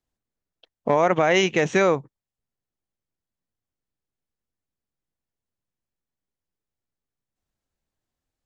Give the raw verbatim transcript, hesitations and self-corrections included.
और भाई कैसे हो?